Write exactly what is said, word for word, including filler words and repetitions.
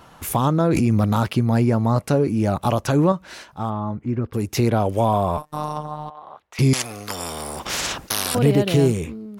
whānau i manaaki mai a mātou i a Arataua, um, i roto i tērā wā tēnā, rerekē,